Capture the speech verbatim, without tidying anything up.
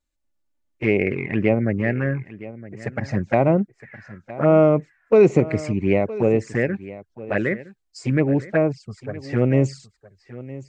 eh, el día de mañana se presentaran, ah, puede ser que sí iría, puede ser, ¿vale? Sí me gustan sus canciones,